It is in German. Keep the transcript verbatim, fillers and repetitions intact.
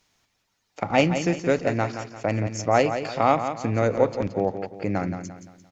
Vereinzelt wird er nach seinem Zweig Graf zu Neu-Ortenburg genannt.